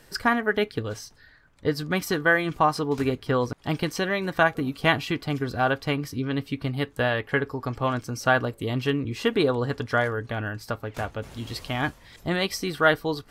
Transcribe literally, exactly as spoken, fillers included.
It's kind of ridiculous. It makes it very impossible to get kills, and considering the fact that you can't shoot tankers out of tanks, even if you can hit the critical components inside like the engine, you should be able to hit the driver, gunner, and stuff like that, but you just can't. It makes these rifles